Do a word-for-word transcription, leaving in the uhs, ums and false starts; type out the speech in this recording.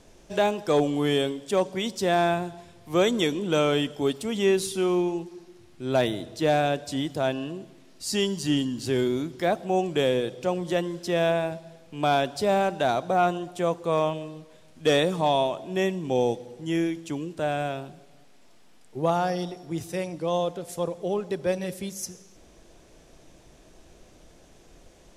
đang cầu nguyện cho quý cha với những lời của Chúa Giêsu. Lạy Cha Chí Thánh, xin gìn giữ các môn đệ trong danh Cha mà Cha đã ban cho con, để họ nên một như chúng ta. While we thank God for all the benefits